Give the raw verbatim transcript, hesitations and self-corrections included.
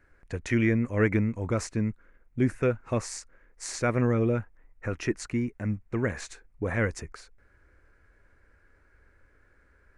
Tertullian, Origen, Augustine, Luther, Huss, Savonarola, Helchitsky, and the rest were heretics.